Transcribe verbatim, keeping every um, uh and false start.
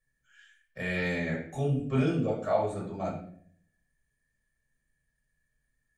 é, comprando a causa do